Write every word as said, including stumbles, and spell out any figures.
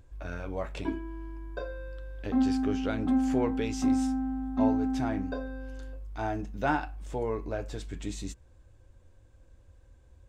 uh, working. It just goes round four bases all the time, and that four letters produces